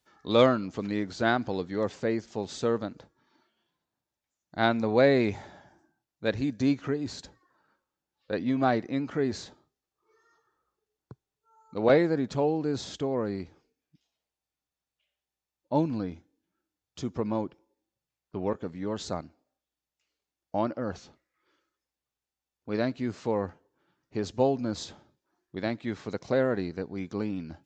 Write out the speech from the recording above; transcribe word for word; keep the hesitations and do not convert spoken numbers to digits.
Learn from the example of your faithful servant, and the way that he decreased, that you might increase. The way that he told his story only to promote the work of your Son on earth. We thank you for his boldness. We thank you for the clarity that we glean